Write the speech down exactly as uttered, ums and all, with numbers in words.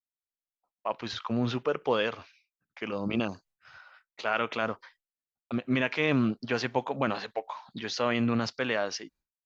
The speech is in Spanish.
Ah, pues es como un superpoder que lo domina. Claro, claro. Mi- Mira que mm, yo hace poco, bueno, hace poco, yo estaba viendo unas peleas,